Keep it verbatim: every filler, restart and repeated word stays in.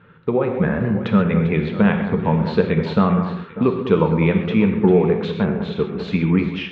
The white man, turning his back upon the setting sun, looked along the empty and broad expanse of the sea reach.